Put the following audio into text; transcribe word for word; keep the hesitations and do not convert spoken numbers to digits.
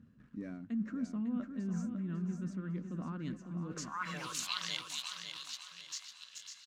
Yeah. And Kurosawa yeah. is, you know, he's the surrogate for the audience. He looks